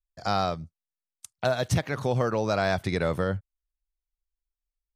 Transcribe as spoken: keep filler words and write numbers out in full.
um, a, a technical hurdle that I have to get over.